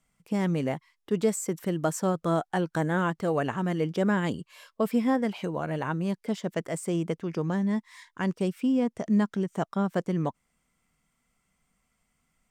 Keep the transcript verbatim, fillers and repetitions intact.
كاملة تجسد في البساطة القناعة والعمل الجماعي. وفي هذا الحوار العميق كشفت السيدة جمانة عن كيفية نقل ثقافة المجتمع